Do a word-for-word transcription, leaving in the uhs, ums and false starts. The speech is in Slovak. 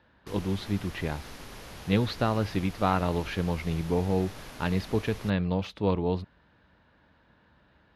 od úsvitu čias. Neustále si vytváralo všemožných bohov a nespočetné množstvo rôznych